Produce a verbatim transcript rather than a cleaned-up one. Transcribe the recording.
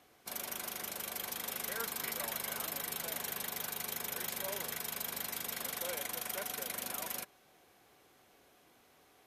appears to be going down. What do you think? Very slowly. I'll tell you, it just gets there, you know.